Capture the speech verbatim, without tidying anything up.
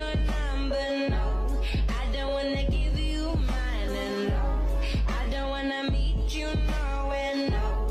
time, but no, I don't wanna give you mine, and no, I don't wanna meet you nowhere, no.